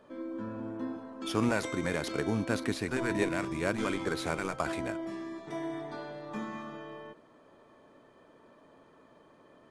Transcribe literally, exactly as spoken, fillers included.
Son las primeras preguntas que se debe llenar diario al ingresar a la página.